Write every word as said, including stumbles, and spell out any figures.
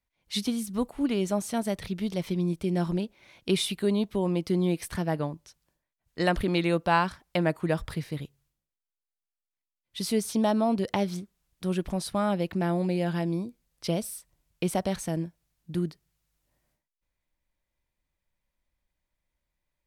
J'utilise beaucoup les anciens attributs de la féminité normée et je suis connue pour mes tenues extravagantes. L'imprimé léopard est ma couleur préférée. Je suis aussi maman de Avi, dont je prends soin avec ma meilleure amie, Jess, et sa personne, Doud.